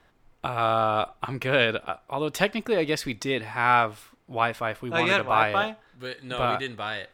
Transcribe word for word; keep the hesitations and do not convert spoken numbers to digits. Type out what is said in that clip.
Uh, I'm good. Uh, although technically, I guess we did have Wi-Fi if we oh, wanted to buy Wi-Fi? it. But no, but we didn't buy it.